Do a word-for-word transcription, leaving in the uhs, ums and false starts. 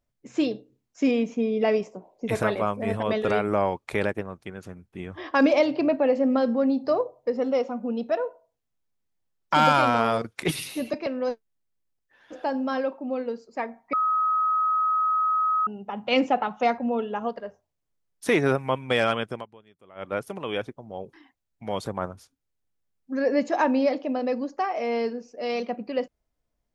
Sí, sí, sí, la he visto. Sí sé Esa cuál es. para mí Esa es también lo otra vi. loquera que no tiene sentido. A mí el que me parece más bonito es el de San Junípero. Siento que Ah, no, ok. siento que no es tan malo como los, o sea, que- tan tensa, tan fea como las otras. Sí, ese es más, medianamente más bonito, la verdad. Este me lo vi así como, como dos semanas. De hecho, a mí el que más me gusta es el capítulo